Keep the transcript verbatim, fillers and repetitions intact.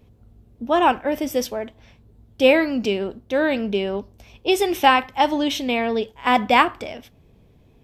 what on earth is this word? Daring-do, during-do, is in fact evolutionarily adaptive.